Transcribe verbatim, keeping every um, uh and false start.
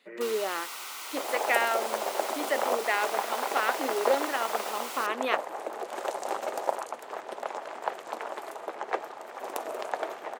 เบื่อกิจกรรมที่จะดูดาวบนท้องฟ้าหรือเรื่องราวบนท้องฟ้าเนี่ย